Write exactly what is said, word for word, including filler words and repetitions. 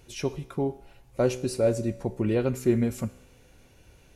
Shōchiku beispielsweise die populären Filme von